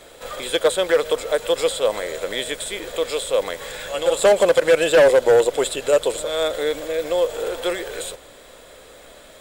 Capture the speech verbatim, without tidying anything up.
Язык ассемблера тот, тот же самый, там, язык C тот же самый. Но операционку, например, нельзя уже было запустить, да, тоже? А, ну,